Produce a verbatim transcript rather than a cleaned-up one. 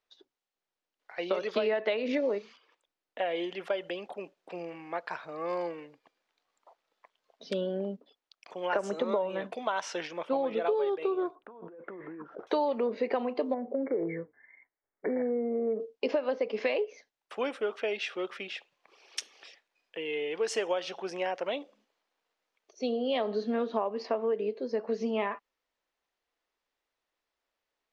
Aí Só ele que vai... até enjoei. É, aí ele vai bem com, com macarrão. Sim. Com lasanha, fica muito bom, né? Com massas, de uma tudo, forma geral, tudo, vai bem. Tudo, tudo, tudo isso. Tudo, fica muito bom com queijo. Hum, e foi você que fez? Fui, fui eu que fiz, fui eu que fiz. E você gosta de cozinhar também? Sim, é um dos meus hobbies favoritos, é cozinhar.